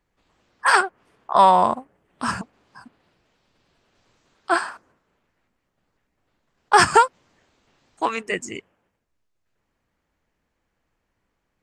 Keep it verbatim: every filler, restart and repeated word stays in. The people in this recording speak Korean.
어, 고민되지.